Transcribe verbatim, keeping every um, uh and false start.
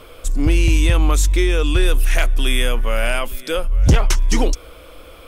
Me and my skill live happily ever after. Yeah, you gon'